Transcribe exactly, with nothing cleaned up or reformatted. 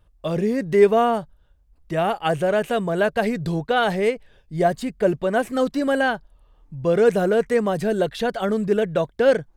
अरे देवा! त्या आजाराचा मला काही धोका आहे याची कल्पनाच नव्हती मला. बरं झालं ते माझ्या लक्षात आणून दिलंत, डॉक्टर.